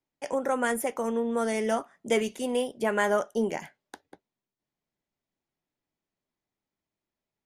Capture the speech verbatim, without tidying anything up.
un romance con un modelo de bikini llamado Inga.